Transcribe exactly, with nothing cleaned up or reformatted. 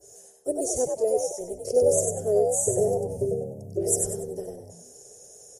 Und ich habe gleich einen Kloß im Hals, äh, was kommt da?